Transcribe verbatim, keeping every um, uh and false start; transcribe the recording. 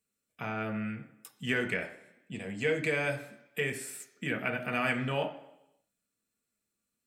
Um, yoga, you know, yoga, if, you know, and, and I am not